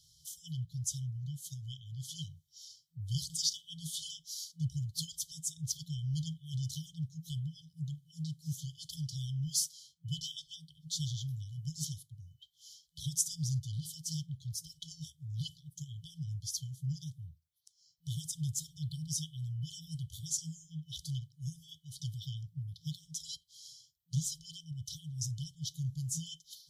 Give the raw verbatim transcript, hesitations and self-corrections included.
vor dem Konzern wurde V W I D vier. Während sich der Audi vier die Produktionsplätze in Zwickau mit dem Audi drei, dem Cupra Born und dem Audi Q vier e-tron teilen muss, wird er in Land im tschechischen Wladislav gebaut. Trotzdem sind die Lieferzeiten konstant hoch und liegen aktuell bei neun bis zwölf Monaten. Bereits im Dezember gab es ja eine moderate Preiserhöhung um achthundert Euro auf die Varianten mit Heckantrieb. Diese wurde aber teilweise dadurch kompensiert,